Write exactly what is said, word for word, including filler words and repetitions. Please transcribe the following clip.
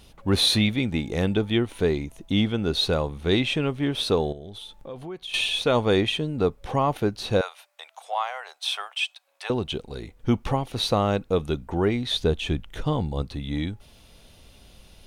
receiving the end of your faith, even the salvation of your souls, of which salvation the prophets have inquired and searched diligently, who prophesied of the grace that should come unto you,